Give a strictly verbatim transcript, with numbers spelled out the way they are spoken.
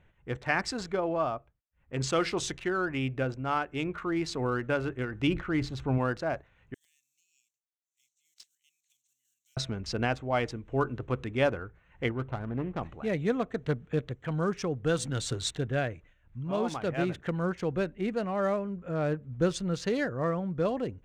If taxes go up and Social Security does not increase or it does or decreases from where it's at, you're investments, and that's why it's important to put together a retirement income plan. Yeah, you look at the at the commercial businesses today. Most oh of heaven. these commercial, but even our own uh, business here, our own building,